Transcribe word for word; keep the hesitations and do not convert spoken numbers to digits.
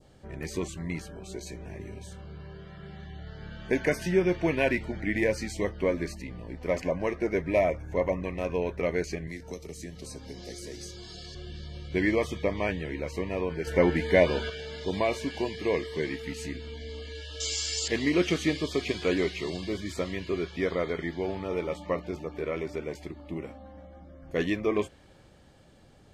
en esos mismos escenarios. El castillo de Puenari cumpliría así su actual destino, y tras la muerte de Vlad fue abandonado otra vez en mil cuatrocientos setenta y seis. Debido a su tamaño y la zona donde está ubicado, tomar su control fue difícil. En mil ochocientos ochenta y ocho, un deslizamiento de tierra derribó una de las partes laterales de la estructura, cayendo los